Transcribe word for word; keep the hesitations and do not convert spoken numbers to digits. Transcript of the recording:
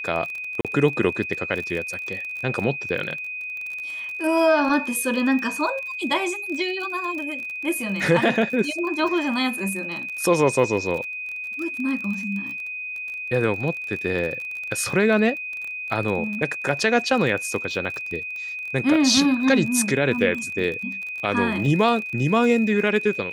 かろくろくろくって書かれてるやつだっけ？なんか持ってたよね。うわ、待って、それなんかそんなに大事な重要なあれでですよね。あれ、重要な情報じゃないやつですよね。そうそうそうそうそう。覚えてないかもしれない。いやでも持ってて、それがね、あの、うん、なんかガチャガチャのやつとかじゃなくて、なんかしっかり作られたやつで、あの、はい、にまん、にまんえんで売られてたの。